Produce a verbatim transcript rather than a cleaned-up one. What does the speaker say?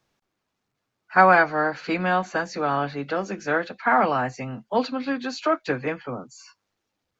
However, female sensuality does exert a paralyzing, ultimately destructive influence.